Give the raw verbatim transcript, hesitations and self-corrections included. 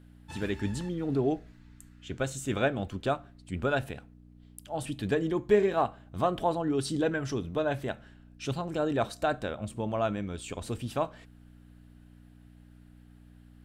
qui valait que dix millions d'euros. Je sais pas si c'est vrai, mais en tout cas, c'est une bonne affaire. Ensuite, Danilo Pereira, vingt-trois ans lui aussi, la même chose, bonne affaire. Je suis en train de regarder leurs stats en ce moment-là, même sur SoFIFA.